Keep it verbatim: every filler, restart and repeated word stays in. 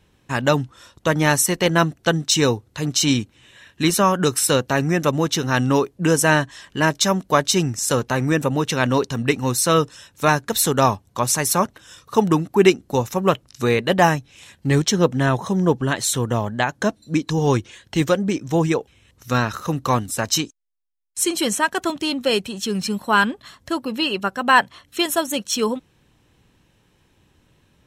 Hà Đông, tòa nhà C T năm Tân Triều, Thanh Trì. Lý do được Sở Tài nguyên và Môi trường Hà Nội đưa ra là trong quá trình Sở Tài nguyên và Môi trường Hà Nội thẩm định hồ sơ và cấp sổ đỏ có sai sót, không đúng quy định của pháp luật về đất đai. Nếu trường hợp nào không nộp lại sổ đỏ đã cấp bị thu hồi thì vẫn bị vô hiệu và không còn giá trị. Xin chuyển sang các thông tin về thị trường chứng khoán. Thưa quý vị và các bạn, phiên giao dịch chiều hôm